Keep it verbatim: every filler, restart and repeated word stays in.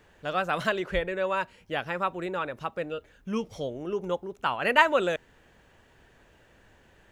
แล้วก็สามารถรีเควสได้ด้วยว่าอยากให้ผ้าปูที่นอนเนี่ยพับเป็นรูปหงส์รูปนกรูปเต่าอันนี้ได้หมดเลย